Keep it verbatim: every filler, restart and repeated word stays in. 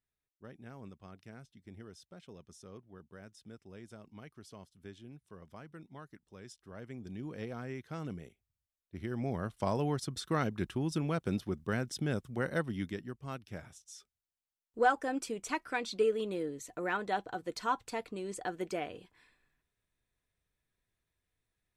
Right now in the podcast, you can hear a special episode where Brad Smith lays out Microsoft's vision for a vibrant marketplace driving the new A I economy. To hear more, follow or subscribe to Tools and Weapons with Brad Smith wherever you get your podcasts. Welcome to TechCrunch Daily News, a roundup of the top tech news of the day.